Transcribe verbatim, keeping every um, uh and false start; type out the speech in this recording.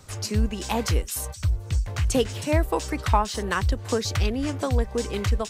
to the edges. Take careful precaution not to push any of the liquid into the